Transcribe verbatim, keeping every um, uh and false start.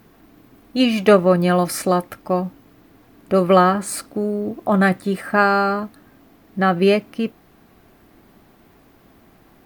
Již dovonělo sladko, do vlásků ona tichá, na věky